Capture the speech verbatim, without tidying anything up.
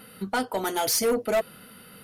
com en el seu propi